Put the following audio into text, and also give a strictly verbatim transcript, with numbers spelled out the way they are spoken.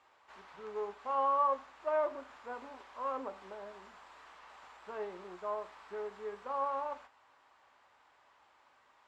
The little calm there with seven armored men, saying, "Dark, Sturdy, dark."